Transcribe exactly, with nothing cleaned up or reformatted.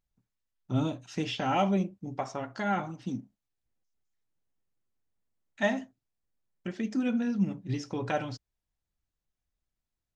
Ah, fechava e não passava carro, enfim. É, prefeitura mesmo. Eles colocaram